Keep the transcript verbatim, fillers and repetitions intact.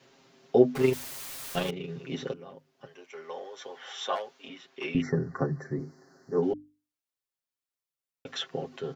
Opium mining is allowed under the laws of Southeast Asian country. The world exporter